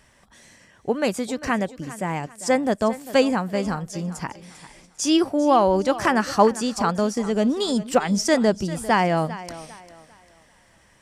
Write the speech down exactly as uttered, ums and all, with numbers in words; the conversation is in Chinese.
我每次去看的比赛啊，真的都非常非常精彩，几乎哦，我就看了好几场都是这个逆转胜的比赛哦。